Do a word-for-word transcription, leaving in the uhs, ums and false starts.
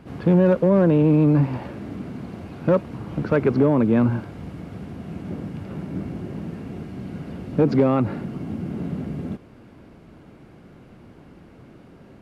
Two minute warning. Oh, looks like it's going again. It's gone.